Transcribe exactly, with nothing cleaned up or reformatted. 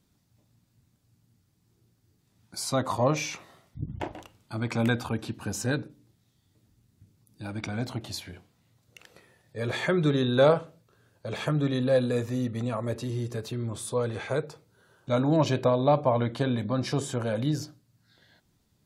s'accroche avec la lettre qui précède et avec la lettre qui suit. Et alhamdulillah, alhamdulillah alladhi bi ni'matihi tatimmu as-salihat. La louange est à Allah par lequel les bonnes choses se réalisent.